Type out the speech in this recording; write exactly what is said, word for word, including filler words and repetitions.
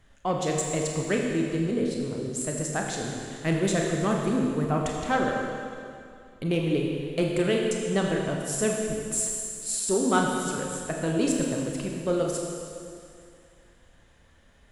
Objects it greatly diminished my satisfaction, and which I could not view without terror, namely, a great number of serpents, so monstrous that the least of them was capable of